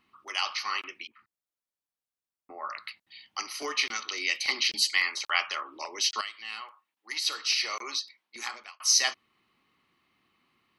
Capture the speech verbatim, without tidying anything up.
without trying to be humoric. Unfortunately, attention spans are at their lowest right now. Research shows you have about seven